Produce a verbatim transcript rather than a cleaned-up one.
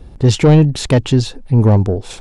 disjointed sketches and grumbles.